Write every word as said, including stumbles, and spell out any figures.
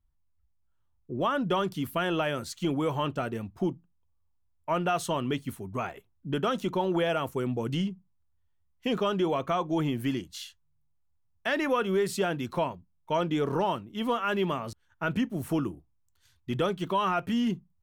One donkey find lion skin wey hunter dem put under sun make e for dry. The donkey come wear am for him body. He come dey waka go him village. Anybody wey see am dey come, come dey run, even animals and people follow. The donkey come happy